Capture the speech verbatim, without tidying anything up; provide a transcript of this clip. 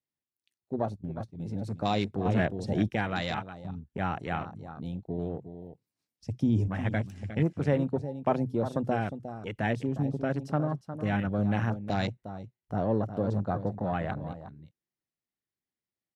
kuvasit mun mielestä, niin siinä on se kaipuu, kaipuu se, se, se ikävä ja, ja, ja, ja, ja niin kuin se kiihma ja kaikki. Ja sitten kun se, niin kuin, varsinkin jos on tämä etäisyys, niin kuin taisit sanoa, että ei aina voi nähdä tai, tai olla toisen kanssa koko ajan, niin